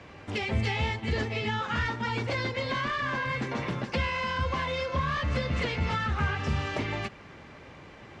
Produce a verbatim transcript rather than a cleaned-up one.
Can't stand to look in your eyes while you're telling me lies. Girl, why do you want to take my heart?